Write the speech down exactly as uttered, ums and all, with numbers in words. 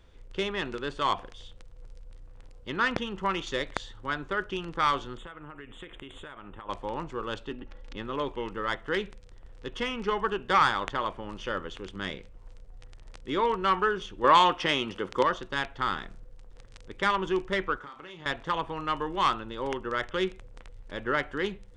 came into this office. In nineteen twenty-six, when thirteen thousand seven hundred sixty-seven telephones were listed in the local directory, the changeover to dial telephone service was made. The old numbers were all changed, of course, at that time. The Kalamazoo Paper Company had telephone number one in the old directory, uh, directory